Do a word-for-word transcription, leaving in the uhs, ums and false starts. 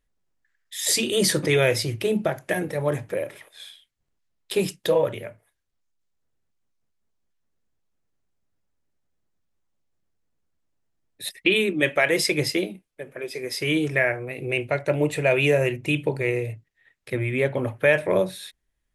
Sí, eso te iba a decir. Qué impactante, Amores Perros. Qué historia. Sí, me parece que sí. Me parece que sí. La- me, me impacta mucho la vida del tipo que, que vivía con los perros.